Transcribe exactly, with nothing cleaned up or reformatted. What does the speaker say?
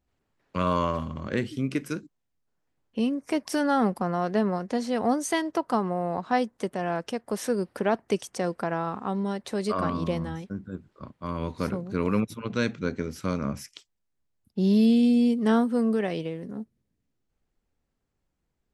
ああ、え、貧血？貧血なのかな。でも私、温泉とかも入ってたら結構すぐくらってきちゃうから、あんま長時間入れああ、ない。そういうタイプか。ああ、わかる。けそう。ど俺もそのタイプだけどサウナは好き。いい、何分ぐらい入れるの？